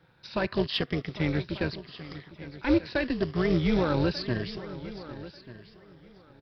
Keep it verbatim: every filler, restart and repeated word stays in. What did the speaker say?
Cycled shipping containers because I'm excited to bring you, our listeners,